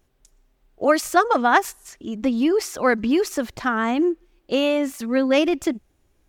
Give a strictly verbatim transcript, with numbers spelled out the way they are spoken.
Or some of us, the use or abuse of time is related to